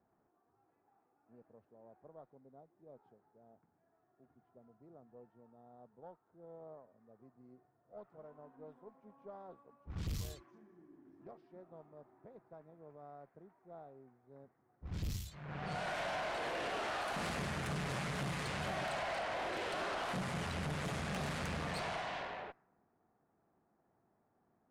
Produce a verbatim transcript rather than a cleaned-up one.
Nije prošla ova prva kombinacija, čeka Kukić da mu Bilan dođe na blok, onda vidi otvorenog Zupčića, Zupčić je još jednom peta njegova trika iz